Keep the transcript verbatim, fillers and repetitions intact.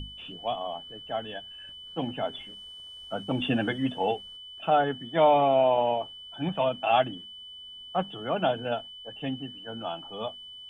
喜欢啊，在家里种下去，啊，种起那个芋头，它比较很少打理，它主要呢是天气比较暖和，